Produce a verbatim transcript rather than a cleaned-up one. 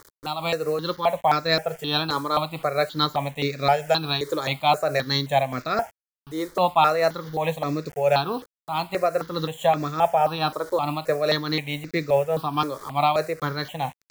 నలభై ఐదు రోజుల పాటు పాదయాత్ర చేయాలని అమరావతి పరిరక్షణ సమితి రాజధాని రైతులు ఐకాస నిర్ణయించారన్నమాట. దీంతో పాదయాత్రకు పోలీసులు అనుమతి కోరారు. శాంతి భద్రతల దృష్ట్యా మహాపాదయాత్రకు అనుమతి ఇవ్వలేమని డీజీపీ గౌతమ్ సవాంగ్ అమరావతి పరిరక్షణ